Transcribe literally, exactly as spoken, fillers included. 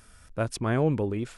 That's my own belief.